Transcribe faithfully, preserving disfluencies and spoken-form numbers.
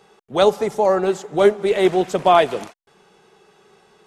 Wealthy foreigners won't be able to buy them.